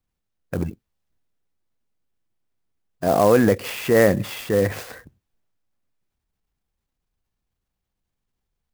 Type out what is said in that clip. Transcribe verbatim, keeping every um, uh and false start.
طب اقول لك الشان الشان